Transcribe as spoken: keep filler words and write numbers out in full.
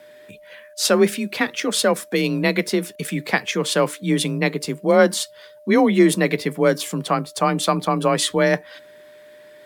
So if you catch yourself being negative, if you catch yourself using negative words, we all use negative words from time to time. Sometimes I swear.